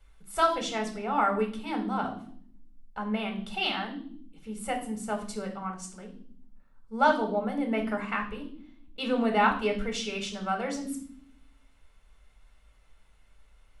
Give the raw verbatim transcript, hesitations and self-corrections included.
Selfish as we are, we can love. A man can, if he sets himself to it honestly, love a woman and make her happy, even without the appreciation of others, and